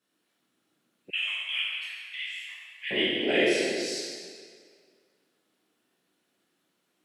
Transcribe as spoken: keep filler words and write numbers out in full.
Many places.